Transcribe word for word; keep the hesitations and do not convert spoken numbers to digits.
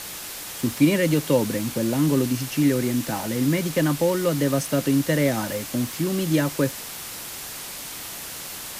Sul finire di ottobre, in quell'angolo di Sicilia orientale, il Medican Apollo ha devastato intere aree, con fiumi di acque